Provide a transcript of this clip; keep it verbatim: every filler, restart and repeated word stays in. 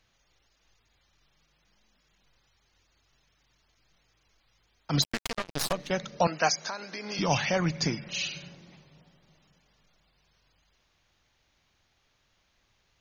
I'm speaking of the subject, understanding your heritage.